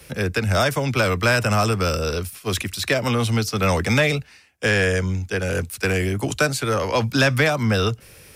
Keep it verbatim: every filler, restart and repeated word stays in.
øh, den her iPhone, bla bla bla, den har aldrig været fået skiftet skærm eller noget som helst, så den er original, øh, den, er, den er god stand til det, og, og lad være med